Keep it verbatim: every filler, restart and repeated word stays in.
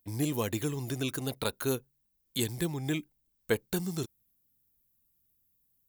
മുന്നിൽ വടികൾ ഉന്തി നിൽക്കുന്ന ട്രക്ക് എന്റെ മുന്നിൽ പെട്ടെന്ന് നിർ